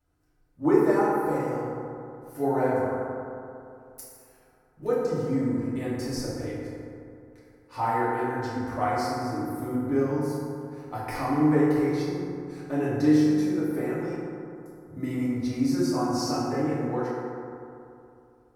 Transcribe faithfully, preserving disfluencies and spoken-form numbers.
without fail, forever. What do you anticipate? Higher energy prices and food bills? A coming vacation? An addition to the family? Meeting Jesus on Sunday in worship?